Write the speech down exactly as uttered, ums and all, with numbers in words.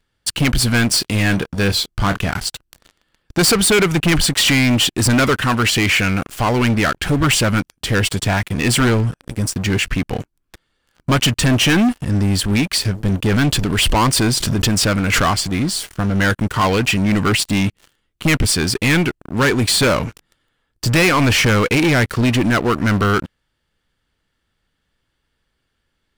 campus events, and this podcast. This episode of the Campus Exchange is another conversation following the October seventh terrorist attack in Israel against the Jewish people. Much attention in these weeks have been given to the responses to the ten seven atrocities from American college and university campuses, and rightly so. Today on the show, A E I Collegiate Network member